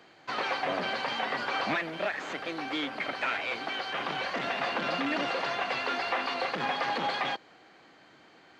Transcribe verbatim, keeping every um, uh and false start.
Manrak sa hindi kakain.